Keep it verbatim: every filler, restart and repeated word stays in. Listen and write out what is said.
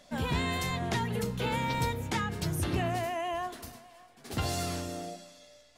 Can't, no, you can't stop this girl.